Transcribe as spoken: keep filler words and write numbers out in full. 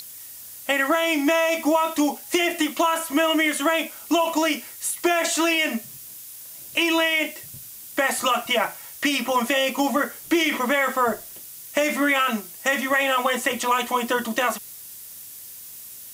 And the rain may go up to fifty plus millimeters of rain locally, especially in inland. Best luck to you, people in Vancouver. Be prepared for heavy rain on, heavy rain on Wednesday, July twenty-third, two thousand.